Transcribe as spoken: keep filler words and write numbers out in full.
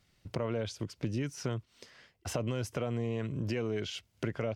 отправляешься в экспедицию. С одной стороны, делаешь прекрасную